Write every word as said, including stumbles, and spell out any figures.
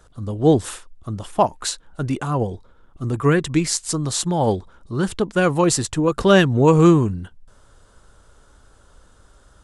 and the wolf, and the fox, and the owl, and the great beasts and the small, lift up their voices to acclaim Wahoon.